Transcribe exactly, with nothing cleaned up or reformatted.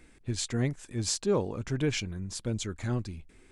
His strength is still a tradition in Spencer County.